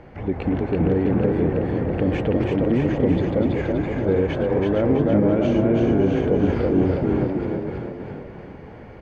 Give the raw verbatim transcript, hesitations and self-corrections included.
Daquilo que andei a ver. Portanto, estamos, estamos, estamos atentos a este problema, mas estamos